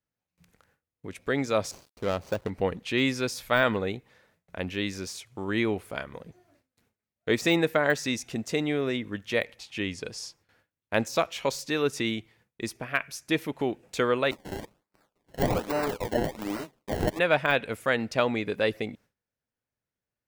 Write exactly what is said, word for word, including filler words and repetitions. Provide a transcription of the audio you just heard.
Which brings us to our second point, Jesus' family and Jesus' real family. We've seen the Pharisees continually reject Jesus, and such hostility is perhaps difficult to relate to. I've never had a friend tell me that they think